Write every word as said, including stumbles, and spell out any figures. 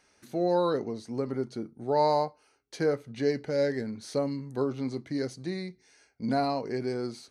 Before, it was limited to RAW, TIFF, JPEG, and some versions of P S D. Now it is